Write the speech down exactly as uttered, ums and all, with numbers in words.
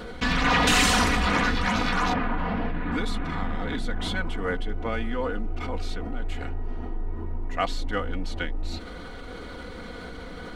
This power is accentuated by your impulsive nature. Trust your instincts.